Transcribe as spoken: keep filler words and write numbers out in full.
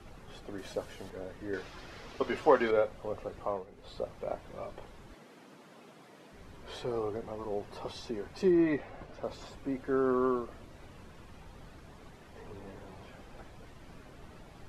this three suction guy here. But before I do that, I want to try powering this stuff back up. So I got my little Tusk C R T, Tusk speaker, and